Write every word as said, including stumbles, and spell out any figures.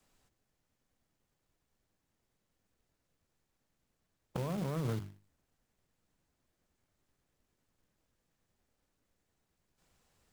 Ouais, ouais, vas-y.